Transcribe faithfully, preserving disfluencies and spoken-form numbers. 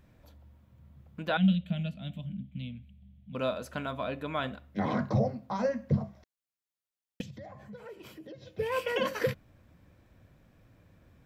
Und der andere kann das einfach entnehmen. Oder es kann einfach allgemein. Ja, komm, Alter! Ich sterbe! Ich sterbe!